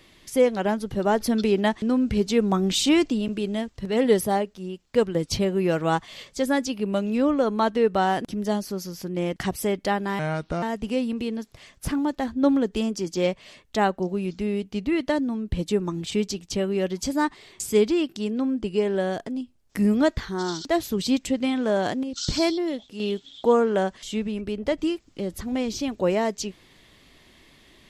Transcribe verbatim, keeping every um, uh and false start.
nga ranzu peba chombi na num peju mangshu di imbi na pebe lesa ki kubla chegu yorwa jasan ji ki mangyu le ma de ba kimjang su su ne kapse dana da dige imbi na changma da num le den je je zha gu gu yu du di du da num peju mangshu ji chegu yor jasan seri ki num dige le ani gyunga tha da sushi chuden le ani penu ki kor le shu bin bin da di changme xin go ya ji